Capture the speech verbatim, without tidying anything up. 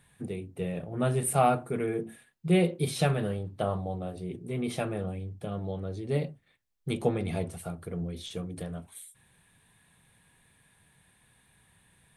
でいて、同じサークルでいち社目のインターンも同じ、でに社目のインターンも同じで、にこめに入ったサークルも一緒みたいな